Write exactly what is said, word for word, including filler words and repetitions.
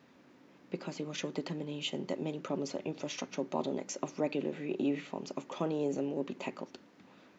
because it will show determination that many problems of infrastructural bottlenecks, of regulatory reforms, of cronyism will be tackled.